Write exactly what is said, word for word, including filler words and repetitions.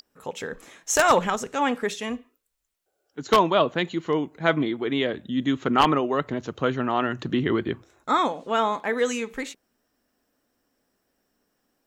culture. So, how's it going, Christian? It's going well. Thank you for having me, Whitney. Uh, you do phenomenal work, and it's a pleasure and honor to be here with you. Oh, well, I really appreciate